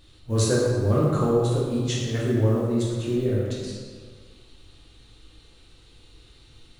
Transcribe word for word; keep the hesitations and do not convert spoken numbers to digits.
Was there one cause for each and every one of these peculiarities?